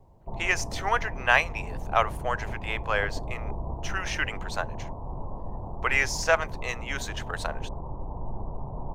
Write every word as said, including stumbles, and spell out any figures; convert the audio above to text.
He is two hundred ninetieth out of four hundred fifty-eight players in true shooting percentage, but he is seventh in usage percentage.